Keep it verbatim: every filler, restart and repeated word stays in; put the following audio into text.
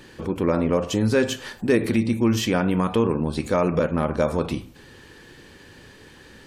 începutul anilor cincizeci de criticul și animatorul muzical Bernard Gavotti.